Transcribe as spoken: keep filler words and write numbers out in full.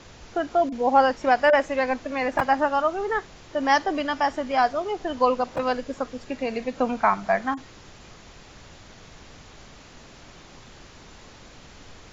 फिर तो बहुत अच्छी बात है। वैसे भी अगर तुम मेरे साथ ऐसा करोगे भी ना तो मैं तो बिना पैसे दिए आ जाऊंगी, फिर गोलगप्पे वाले की सब कुछ की ठेली पे तुम काम करना।